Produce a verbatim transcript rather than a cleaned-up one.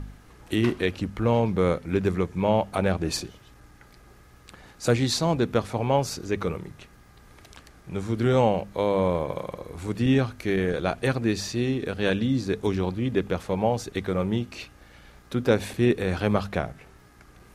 et, et qui plombe le développement en R D C. S'agissant des performances économiques, nous voudrions euh, vous dire que la R D C réalise aujourd'hui des performances économiques tout à fait euh, remarquables.